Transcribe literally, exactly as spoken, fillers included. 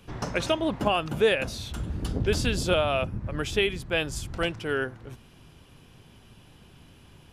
I stumbled upon this. This is uh, a Mercedes-Benz Sprinter